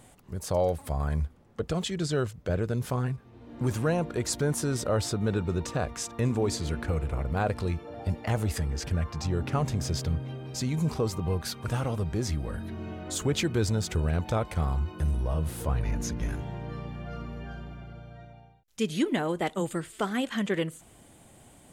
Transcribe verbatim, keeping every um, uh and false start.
It's all fine. But don't you deserve better than fine? With Ramp, expenses are submitted with a text, invoices are coded automatically, and everything is connected to your accounting system so you can close the books without all the busy work. Switch your business to ramp dot com and love finance again. Did you know that over five hundred